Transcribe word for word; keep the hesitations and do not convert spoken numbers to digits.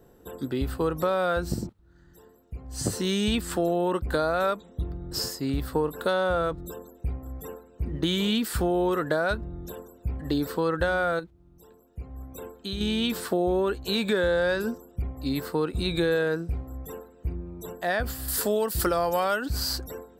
B for bus. C for cup. C for cup. D for duck. D for duck. E for eagle. E for eagle. F for flowers.